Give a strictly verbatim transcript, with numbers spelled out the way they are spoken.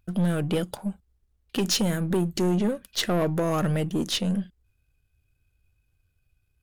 me odiko ki ceng abic ducu cawa aboro me dyeceng.